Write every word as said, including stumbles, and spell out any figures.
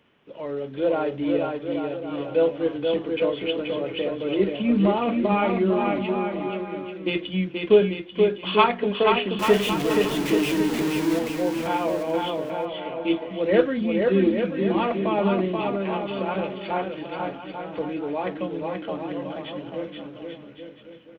are a good idea, idea, idea belt-driven superchargers, things like that. But if you modify your engine, if you put, put high compression piston rings because you want more power also, if whatever you do, you modify that engine outside of type to type from either Lycoming or Lycoming or Lycoming.